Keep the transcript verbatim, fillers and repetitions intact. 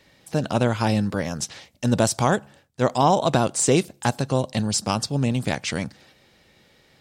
than other high-end brands. And the best part? They're all about safe, ethical, and responsible manufacturing.